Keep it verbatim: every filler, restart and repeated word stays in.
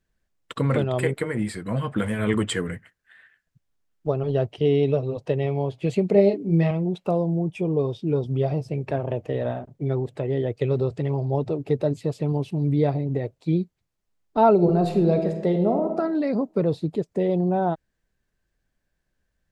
¿Tú qué me, Bueno, a qué- mí, qué me dices? Vamos a planear algo chévere. bueno, ya que los dos tenemos, yo siempre me han gustado mucho los, los viajes en carretera. Me gustaría, ya que los dos tenemos moto, ¿qué tal si hacemos un viaje de aquí a alguna ciudad que esté no tan lejos, pero sí que esté en una